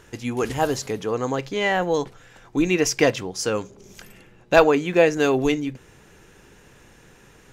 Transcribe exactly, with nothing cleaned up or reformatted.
that you wouldn't have a schedule. And I'm like, yeah, well, we need a schedule. So that way you guys know when you